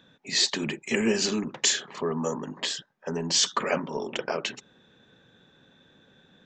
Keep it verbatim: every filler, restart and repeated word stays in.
He stood irresolute for a moment, and then scrambled out of